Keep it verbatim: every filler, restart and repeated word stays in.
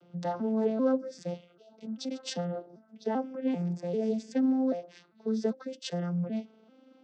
Ndahuye wabuze ibyicaro byamurenze yahisemo we kuza kwicara muri